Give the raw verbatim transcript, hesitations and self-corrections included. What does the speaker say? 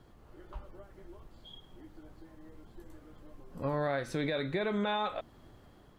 All right, so we got a good amount